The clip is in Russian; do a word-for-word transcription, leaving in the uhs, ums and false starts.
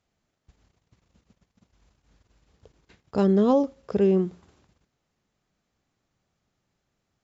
канал крым